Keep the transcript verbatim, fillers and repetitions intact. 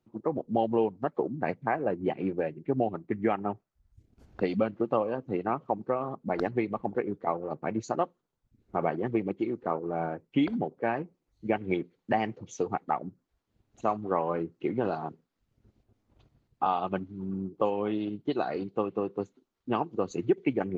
có một môn luôn, nó cũng đại khái là dạy về những cái mô hình kinh doanh không. Thì bên của tôi á, thì nó không có, bà giảng viên mà không có yêu cầu là phải đi start up, mà bà giảng viên mà chỉ yêu cầu là kiếm một cái doanh nghiệp đang thực sự hoạt động, xong rồi kiểu như là uh, mình tôi với lại tôi tôi tôi nhóm tôi sẽ giúp cái doanh nghiệp